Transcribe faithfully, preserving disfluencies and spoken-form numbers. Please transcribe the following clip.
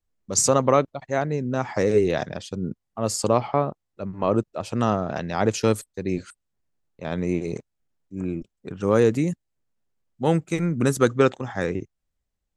بس انا برجح يعني انها حقيقيه، يعني عشان انا الصراحه لما قريت، عشان انا يعني عارف شويه في التاريخ يعني، ال- الروايه دي ممكن بنسبه كبيره تكون حقيقيه.